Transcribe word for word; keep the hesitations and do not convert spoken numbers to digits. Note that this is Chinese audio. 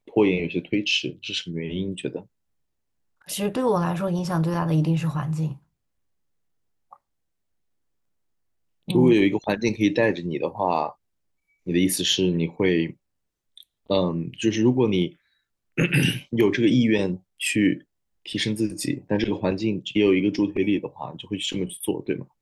拖延，有些推迟，是什么原因？你觉得？其实对我来说，影响最大的一定是环境。如果嗯，有一个环境可以带着你的话，你的意思是你会，嗯，就是如果你有这个意愿去提升自己，但这个环境也有一个助推力的话，你就会这么去做，对吗？